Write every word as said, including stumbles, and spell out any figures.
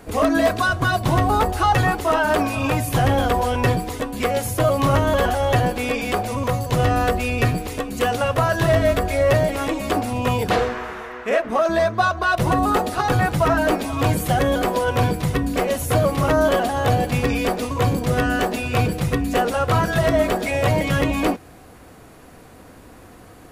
भोले बाबा भूखल बानी सावन के सोमारी दुआरी जलवा लेके आईनी हो। हे भोले बाबा भूखल बानी सावन के सोमारी दुआरी जलवा लेके आई।